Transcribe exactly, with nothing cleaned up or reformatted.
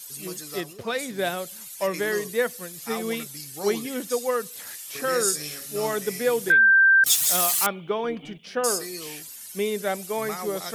it, it plays out are very different. See, we, we use the word church for the building. Uh, I'm going to church means I'm going to a